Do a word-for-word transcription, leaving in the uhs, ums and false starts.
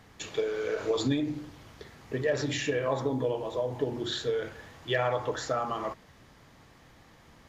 hozni. Ugye ez is azt gondolom az autóbusz járatok számának